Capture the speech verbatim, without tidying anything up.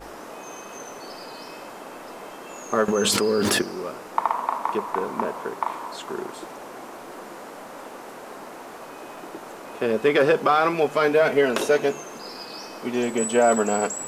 hardware store to uh, get the metric screws. Okay, I think I hit bottom. We'll find out here in a second if we did a good job or not.